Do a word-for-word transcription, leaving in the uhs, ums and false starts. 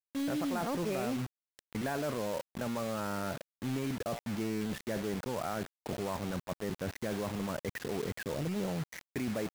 Nasa classroom okay. lang, naglalaro ng mga made-up games, gagawin ko, ah, kukuha ko ng papel, tapos gagawa ko ng mga X O X O. Alam mo yung three by